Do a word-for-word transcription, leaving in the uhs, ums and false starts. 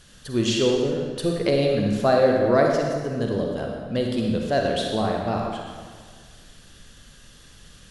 to his shoulder, took aim and fired right into the middle of them, making the feathers fly about.